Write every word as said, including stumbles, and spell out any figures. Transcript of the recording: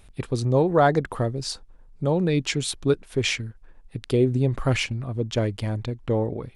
It was no ragged crevice, no nature-split fissure. It gave the impression of a gigantic doorway.